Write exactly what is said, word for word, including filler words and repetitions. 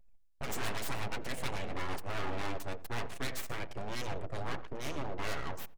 That's something a bit different about as well, you know, to, to not fix for a communal, because we're communal girls.